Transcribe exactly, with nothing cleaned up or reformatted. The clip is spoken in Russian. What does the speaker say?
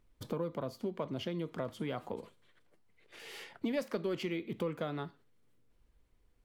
второй по родству по отношению к праотцу Якову. Невестка дочери и только она.